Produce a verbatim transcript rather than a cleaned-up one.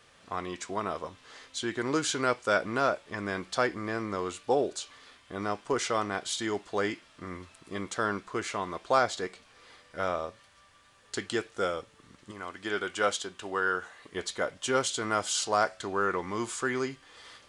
on each one of them. So you can loosen up that nut and then tighten in those bolts, and they'll push on that steel plate and in turn push on the plastic uh, to get the you know to get it adjusted to where it's got just enough slack to where it'll move freely,